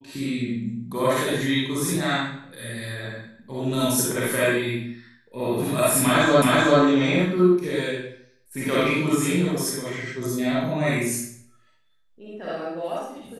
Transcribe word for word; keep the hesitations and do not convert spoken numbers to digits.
que gosta de cozinhar, é, ou não, você prefere ou, assim, mais, o- mais o alimento, que é, assim, que alguém cozinha, você gosta de cozinhar, como é isso?